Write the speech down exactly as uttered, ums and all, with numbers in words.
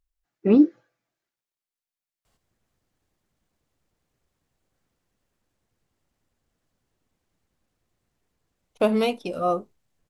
Oui. فهماكي اه.